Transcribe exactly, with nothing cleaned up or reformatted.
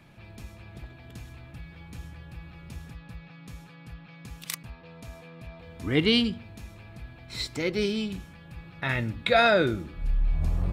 Ready, steady, and go!